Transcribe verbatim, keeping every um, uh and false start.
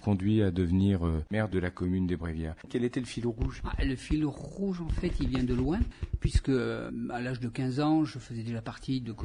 conduit à devenir euh, maire de la commune des Brévières. Quel était le fil rouge ? ah, Le fil rouge, en fait, il vient de loin, puisque euh, à l'âge de quinze ans, je faisais déjà partie de